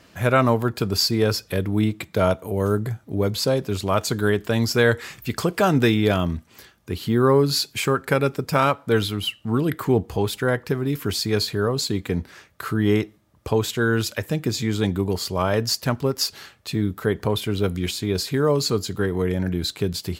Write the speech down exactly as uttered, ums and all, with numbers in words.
head on over to the c s ed week dot org website. There's lots of great things there. If you click on the um, the Heroes shortcut at the top, there's this really cool poster activity for C S Heroes, so you can create posters. I think it's using Google Slides templates to create posters of your C S Heroes, so it's a great way to introduce kids to